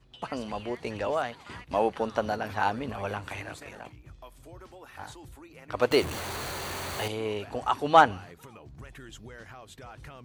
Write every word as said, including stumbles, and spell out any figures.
pang mabuting gawain, mapupunta na lang sa amin na walang kahirap-hirap. Ha? Kapatid, eh, kung ako man,